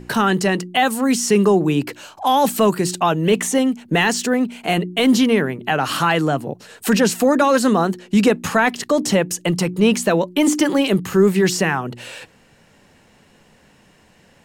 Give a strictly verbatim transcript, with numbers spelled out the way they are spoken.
content every single week, all focused on mixing, mastering, and engineering at a high level. For just four dollars a month, you get practical tips and techniques that will instantly improve your sound.